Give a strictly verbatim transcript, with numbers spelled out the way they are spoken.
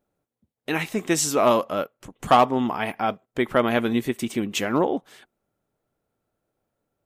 and I think this is a, a problem, I a big problem I have with the New fifty-two in general.